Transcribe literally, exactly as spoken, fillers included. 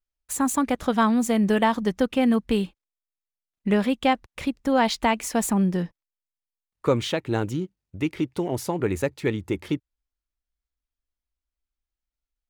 cinq cent quatre-vingt-onze N dollars de token O P. Le récap, crypto hashtag soixante-deux. Comme chaque lundi, décryptons ensemble les actualités crypto.